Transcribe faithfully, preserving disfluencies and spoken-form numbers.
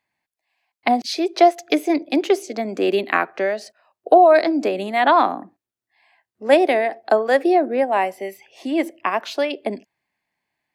And she just isn't interested in dating actors or in dating at all. Later, Olivia realizes he is actually an